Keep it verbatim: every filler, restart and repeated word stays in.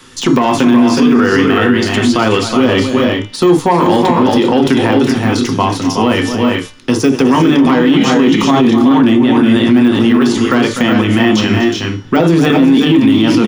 Mister Boffin and his literary man, Mister Silas Wigg, so far altered with the altered habits of Mister Boffin's life, is that the Roman Empire usually declined in the morning and in the eminently aristocratic family mansion, rather than in the evening as of